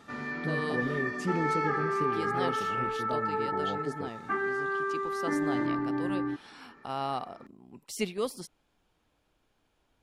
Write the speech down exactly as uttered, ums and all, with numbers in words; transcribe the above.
такие, знаешь, что-то, я даже не знаю, из архетипов сознания, которые а, всерьез